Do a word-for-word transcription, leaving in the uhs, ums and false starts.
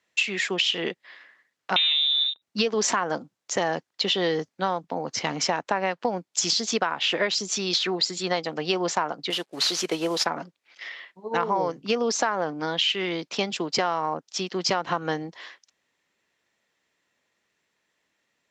叙述是呃耶路撒冷，这就是那帮我想一下，大概不几世纪吧，十二世纪、十五世纪那种的耶路撒冷，就是古世纪的耶路撒冷。然后耶路撒冷呢是天主教、基督教他们